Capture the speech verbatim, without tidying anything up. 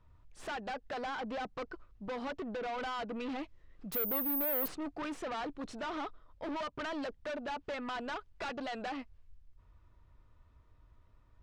ਸਾਡਾ ਕਲਾ ਅਧਿਆਪਕ ਬਹੁਤ ਡਰਾਉਣਾ ਆਦਮੀ ਹੈ। ਜਦੋਂ ਵੀ ਮੈਂ ਉਸ ਨੂੰ ਕੋਈ ਸਵਾਲ ਪੁੱਛਦਾ ਹਾਂ, ਉਹ ਆਪਣਾ ਲੱਕੜ ਦਾ ਪੈਮਾਨਾ ਕੱਢ ਲੈਂਦਾ ਹੈ।